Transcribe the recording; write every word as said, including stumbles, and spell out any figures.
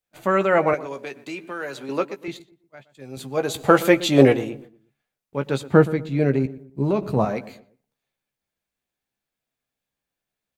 Further, I want to go a bit deeper as we look at these two questions. What is perfect unity? What does perfect unity look like?